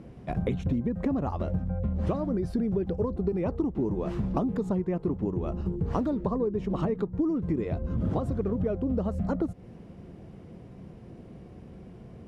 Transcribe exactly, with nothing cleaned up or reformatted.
H D web කැමරාව. ඩ්‍රාවන ඉස්ත්‍රීම් වලට ඔරොත්තු දෙන යතුරු පුවරුව. අංක සහිත යතුරු පුවරුව. අඟල් පහළොව දශම හයක පුළුල් තිරය. මාසකට රුපියල් තුන්දහස් අටසිය